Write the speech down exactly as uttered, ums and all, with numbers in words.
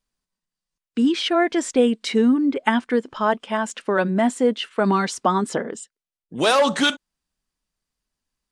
Be sure to stay tuned after the podcast for a message from our sponsors. Well, good